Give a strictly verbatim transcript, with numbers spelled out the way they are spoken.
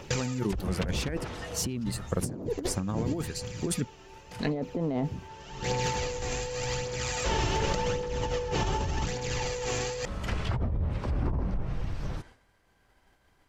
планируют возвращать семьдесят процентов персонала в офис после... Нет, ты не.